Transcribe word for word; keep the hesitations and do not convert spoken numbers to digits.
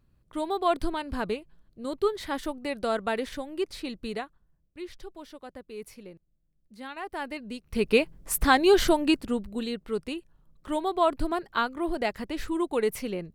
ক্রমবর্ধমানভাবে, নতুন শাসকদের দরবারে সঙ্গীতশিল্পীরা পৃষ্ঠপোষকতা পেয়েছিলেন, যাঁরা তাঁদের দিক থেকে স্থানীয় সঙ্গীত রূপগুলির প্রতি ক্রমবর্ধমান আগ্রহ দেখাতে শুরু করেছিলেন।